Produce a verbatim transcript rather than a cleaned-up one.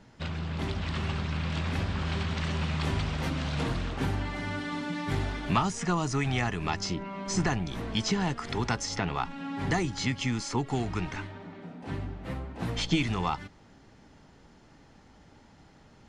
マース川沿いにある町スダンにいち早く到達したのはだいじゅうきゅう装甲軍団。率いるのは